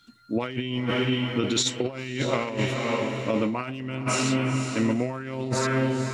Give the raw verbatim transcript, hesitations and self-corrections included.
lighting the display of, of the monuments and memorials.